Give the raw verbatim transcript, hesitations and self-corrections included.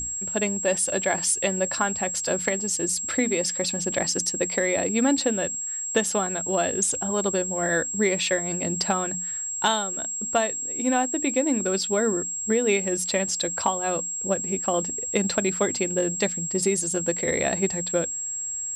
Putting this address in the context of Francis's previous Christmas addresses to the Curia, you mentioned that this one was a little bit more reassuring in tone. Um, but, you know, at the beginning, those were really his chance to call out what he called in twenty fourteen the different diseases of the Curia. He talked about